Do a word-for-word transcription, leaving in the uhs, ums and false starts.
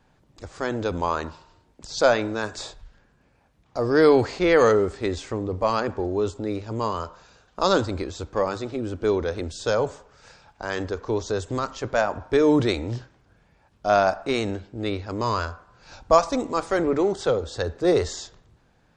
a friend of mine, saying that a real hero of his from the Bible was Nehemiah. I don't think it was surprising. He was a builder himself. And, of course, there's much about building uh, in Nehemiah. But I think my friend would also have said this,